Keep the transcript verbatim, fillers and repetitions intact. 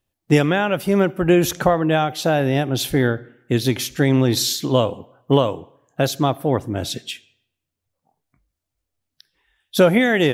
The amount of human-produced carbon dioxide in the atmosphere is extremely slow, low. That's my fourth message. So here it